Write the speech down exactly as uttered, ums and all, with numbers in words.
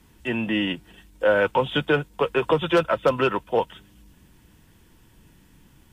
in the uh, Constituent, uh, Constituent Assembly report.